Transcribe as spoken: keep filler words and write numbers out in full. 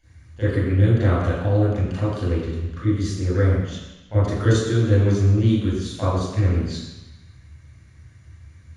There could be no doubt that all had been calculated and previously arranged. Monte Cristo then was in league with his father's enemies.